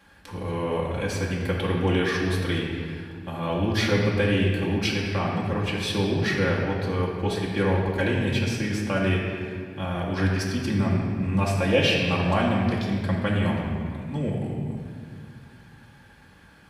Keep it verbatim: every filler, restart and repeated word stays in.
эс один, который более шустрый, лучшая батарейка, лучший экран, ну, короче, все лучшее. Вот после первого поколения часы стали уже действительно настоящим, нормальным таким компаньоном. Ну,